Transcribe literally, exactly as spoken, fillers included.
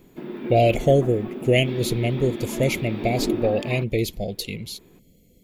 While at Harvard, Grant was a member of the freshman basketball and baseball teams.